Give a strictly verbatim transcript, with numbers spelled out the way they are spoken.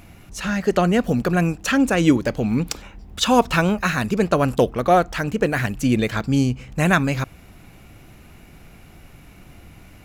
ใช่คือตอนนี้ผมกำลังชั่งใจอยู่แต่ผมชอบทั้งอาหารที่เป็นตะวันตกแล้วก็ทั้งที่เป็นอาหารจีนเลยครับมีแนะนำไหมครับ